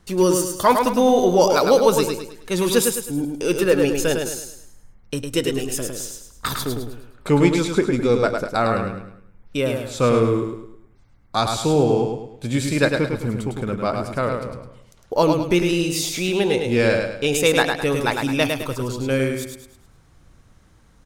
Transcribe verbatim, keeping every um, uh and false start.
She was comfortable or what? Like, what was it? Because it was just, it didn't make sense. It didn't make sense at all. Can we just quickly go back to Aaron? Yeah. So, I saw, did you see that clip of him talking about his character? On Billy's stream, innit? Yeah. He saying that there was, like, he left because there was no